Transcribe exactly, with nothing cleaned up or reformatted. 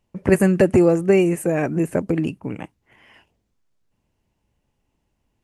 representativas de esa, de esa película.